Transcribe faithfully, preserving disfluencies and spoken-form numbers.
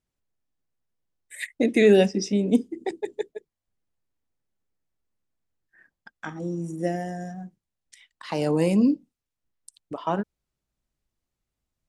انتي بتغششيني. عايزة حيوان بحرف